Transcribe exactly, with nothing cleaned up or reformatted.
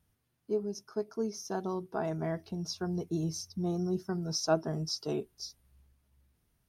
It was quickly settled by Americans from the East, mainly from the Southern states.